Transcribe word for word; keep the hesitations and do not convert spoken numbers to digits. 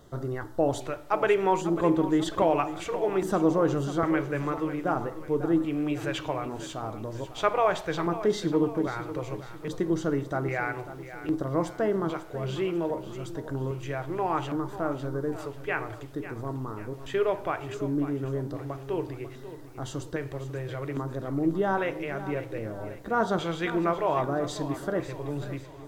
Após abrimos o encontro de escola, organizados hoje os exames de maturidade, poderíamos a escola nos sardos. Sabrò este mateiximo doutoratos, este curso de italiano. Entre os temas, Quasimodo, as tecnologias novas, uma frase de Renzo Piano, arquiteto famoso, se Europa in sul millenovecentoquattordici, a sos tempos della Prima Guerra Mondiale e a dia de oggi. Grazie alla seconda prova da essere differente,